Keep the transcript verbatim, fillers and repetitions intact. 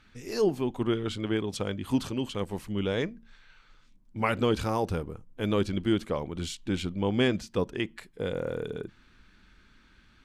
heel veel coureurs in de wereld zijn die goed genoeg zijn voor Formule één, maar het nooit gehaald hebben en nooit in de buurt komen. Dus, dus het moment dat ik uh,